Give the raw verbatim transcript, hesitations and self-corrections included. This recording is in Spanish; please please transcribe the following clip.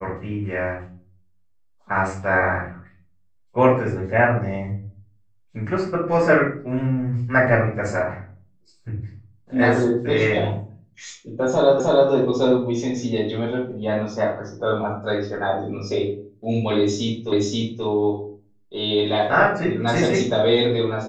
tortillas, hasta cortes de carne. Incluso te puedo hacer un- una carnita asada. Madre, pues, Este, estás hablando, estás hablando de cosas muy sencillas. Yo me refería, no sé, a recetas más tradicionales, no sé, un molecito, eh, la, ah, sí, una sí, sí. salsita verde, una